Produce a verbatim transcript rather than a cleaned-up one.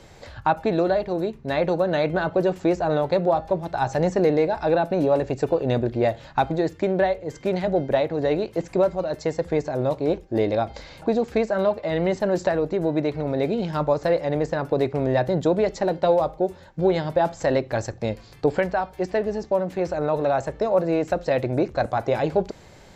आपकी लो लाइट होगी, नाइट होगा, नाइट में आपका जो फेस अनलॉक है वो आपको बहुत आसानी से ले लेगा अगर आपने ये वाले फीचर को इनेबल किया है। आपकी जो स्क्रीन ब्राइट स्क्रीन है वो ब्राइट हो जाएगी, इसके बाद बहुत अच्छे से फेस अनलॉक ये ले लेगा। क्योंकि जो फेस अनलॉक एनिमेशन स्टाइल होती है वो भी देखने को मिलेगी। यहाँ बहुत सारे एनिमेशन आपको देखने को मिल जाते हैं, जो भी अच्छा लगता हो आपको वो यहाँ पे आप सेलेक्ट कर सकते हैं। तो फ्रेंड्स आप इस तरीके से इस फोन में फेस अनलॉक लगा सकते हैं और ये सब सेटिंग भी कर पाते हैं। I hope